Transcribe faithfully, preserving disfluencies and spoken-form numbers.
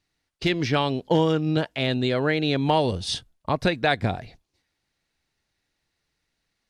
Kim Jong-un and the Iranian mullahs. I'll take that guy.